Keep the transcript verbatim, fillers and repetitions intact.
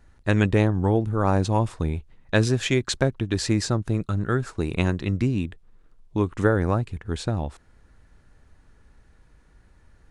and Madame rolled her eyes awfully, as if she expected to see something unearthly, and, indeed, looked very like it herself.